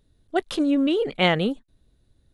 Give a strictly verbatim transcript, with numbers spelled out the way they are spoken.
What can you mean, Annie?